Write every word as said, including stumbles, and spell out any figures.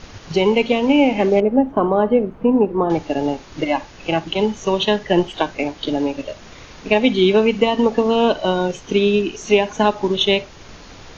Gender කියන්නේ හැම වෙලෙම සමාජය විසින් නිර්මාණය කරන දෙයක්. ඒ කියන්නේ අපි කියන්නේ සෝෂල් කන්ස්ට්‍රක්ට් එකක් කියලා මේකට. ඒ කියන්නේ අපි ජීව විද්‍යාත්මකව ස්ත්‍රී ස්ත්‍රියක් සහ පුරුෂයෙක්